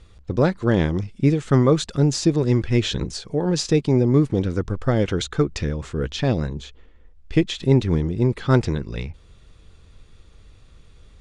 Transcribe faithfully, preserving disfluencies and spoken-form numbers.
The black ram, either from most uncivil impatience or mistaking the movement of the proprietor's coat tail for a challenge, pitched into him incontinently.